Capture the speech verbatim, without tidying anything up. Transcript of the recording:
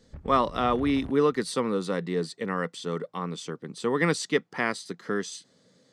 Well, uh, we, we look at some of those ideas in our episode on the serpent. So we're going to skip past the curse